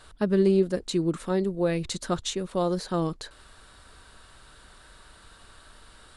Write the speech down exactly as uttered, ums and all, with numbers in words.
I believe that you would find a way to touch your father's heart.